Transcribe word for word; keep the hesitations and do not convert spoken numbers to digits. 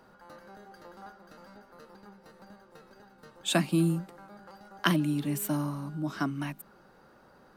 شهید علیرضا محمد